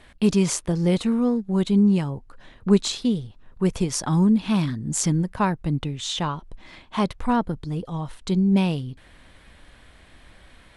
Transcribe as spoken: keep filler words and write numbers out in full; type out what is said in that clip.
It is the literal wooden yoke which he, with his own hands in the carpenter's shop, had probably often made.